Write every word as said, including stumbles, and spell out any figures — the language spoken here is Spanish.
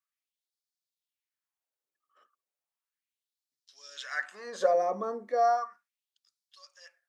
Pues aquí en Salamanca